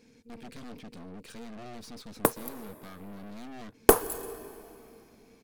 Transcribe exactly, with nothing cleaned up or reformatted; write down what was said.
Depuis quarante-huit ans, créé en mille neuf cent soixante-seize par Mohamed.